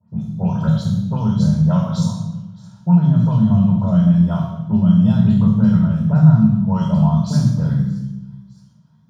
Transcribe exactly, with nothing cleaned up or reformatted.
podcastin toiseen jaksoon. Mä olen Toni Hannukainen ja tulen jääkiekko tervein tänään hoitamaan sentterin.